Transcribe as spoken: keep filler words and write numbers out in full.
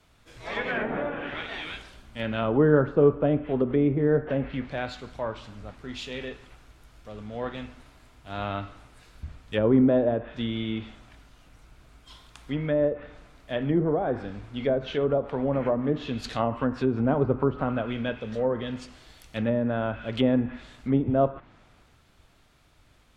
Amen. And uh, we are so thankful to be here. Thank you, Pastor Parsons. I appreciate it. Brother Morgan. Uh, yeah, we met at the, we met at New Horizon. You guys showed up for one of our missions conferences, and that was the first time that we met the Morgans. And then, uh, again, meeting up